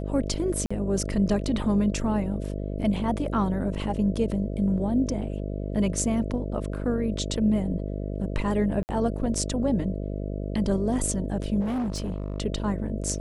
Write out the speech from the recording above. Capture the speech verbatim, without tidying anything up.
Hortensia was conducted home in triumph and had the honor of having given in one day an example of courage to men, a pattern of eloquence to women, and a lesson of humanity to tyrants.